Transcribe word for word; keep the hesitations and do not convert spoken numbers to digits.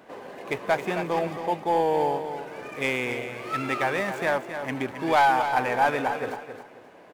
que está siendo un poco eh, en decadencia en virtud a, a la edad de las telas.